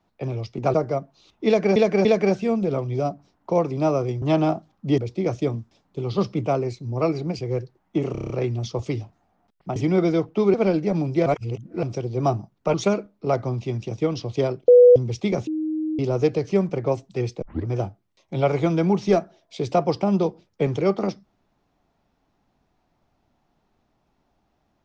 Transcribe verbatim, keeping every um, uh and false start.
en el Hospital Jaca y la, cre y, la cre y la creación de la Unidad Coordinada de Investigación de los Hospitales Morales Meseguer y Reina Sofía. El diecinueve de octubre para el Día Mundial del Cáncer de Mama, para usar la concienciación social, la investigación y la detección precoz de esta enfermedad. En la región de Murcia se está apostando, entre otras